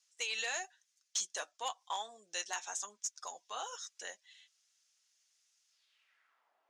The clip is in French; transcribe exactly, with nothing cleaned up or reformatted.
t'es là, puis t'as pas honte de la façon que tu te comportes,